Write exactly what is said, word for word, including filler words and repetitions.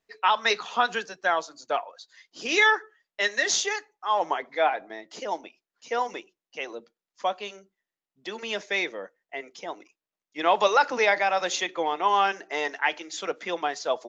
I'll make hundreds of thousands of dollars. Here and this shit, oh my God, man, kill me. Kill me, Caleb. Fucking do me a favor and kill me. You know, but luckily I got other shit going on and I can sort of peel myself